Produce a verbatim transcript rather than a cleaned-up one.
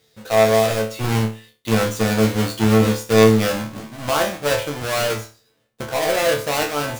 Colorado team, Deion Sanders was doing his thing, and my impression was the Colorado sidelines